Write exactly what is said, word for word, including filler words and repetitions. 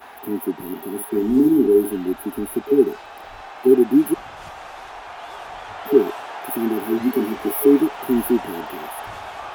Entertainment can offer many ways in which you can support it. Go to D J Support to find out how you can help your favorite Kung Fu podcast.